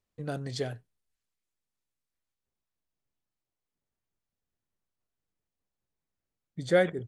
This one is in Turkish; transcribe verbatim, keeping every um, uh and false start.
anlayacaksın. Rica ederim.